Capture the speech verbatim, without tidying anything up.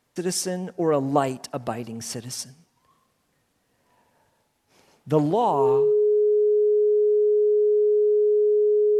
citizen or a light abiding citizen. The law